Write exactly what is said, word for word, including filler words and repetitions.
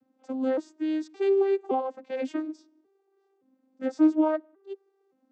to list these kingly qualifications. This is what